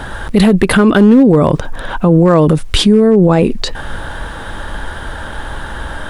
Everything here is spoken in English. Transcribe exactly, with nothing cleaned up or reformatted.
It had become a new world, a world of pure white.